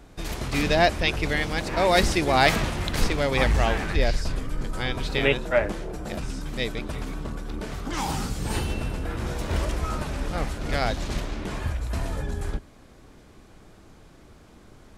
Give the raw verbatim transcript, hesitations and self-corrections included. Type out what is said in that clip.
Do that. Thank you very much. Oh, I see why. I see why we have problems. Yes, I understand. We made friends. Yes, maybe. Oh God.